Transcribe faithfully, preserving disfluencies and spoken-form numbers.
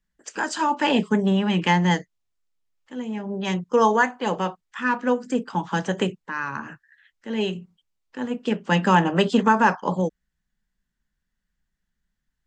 ก็ชอบพระเอกคนนี้เหมือนกันแต่ก็เลยยังยังกลัวว่าเดี๋ยวแบบภาพโรคจิตของเขาจะติดตาก็เลยก็เลยเก็บไว้ก่อนนะไม่คิดว่าแบบโอ้โห